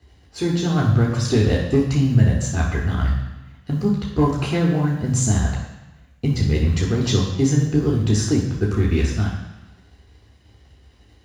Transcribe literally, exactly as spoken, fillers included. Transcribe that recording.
Sir John breakfasted at fifteen minutes after nine, and looked both careworn and sad, intimating to Rachel his inability to sleep the previous night.